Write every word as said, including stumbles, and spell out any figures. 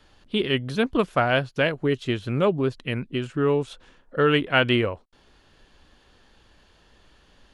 He exemplifies that which is noblest in Israel's early ideal.